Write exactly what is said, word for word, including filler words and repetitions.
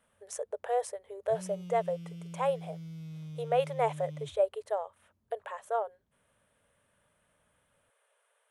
at the person who thus endeavoured to detain him, he made an effort to shake it off and pass on.